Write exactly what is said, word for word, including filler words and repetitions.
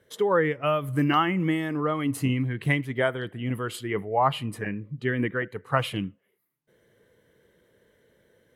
story of the nine-man rowing team who came together at the University of Washington during the Great Depression.